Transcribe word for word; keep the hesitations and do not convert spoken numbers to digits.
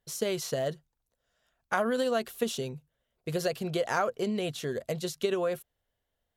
Say said, "I really like fishing because I can get out in nature and just get away